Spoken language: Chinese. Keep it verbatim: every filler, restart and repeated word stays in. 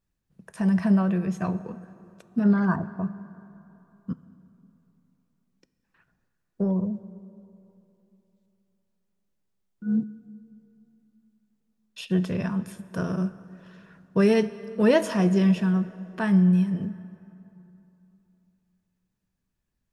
才能看到这个效果，慢慢来吧。我嗯是这样子的，我也我也才健身了半年，